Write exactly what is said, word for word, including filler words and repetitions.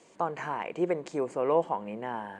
ตอนถ่ายที่เป็นคิวโซโล่ของนินา